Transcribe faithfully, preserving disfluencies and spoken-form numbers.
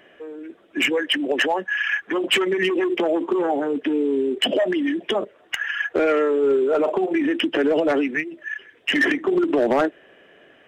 Euh, Joël, tu me rejoins. Donc tu as amélioré ton record de trois minutes. Euh, alors comme on disait tout à l'heure à l'arrivée, tu fais comme le Bourvin.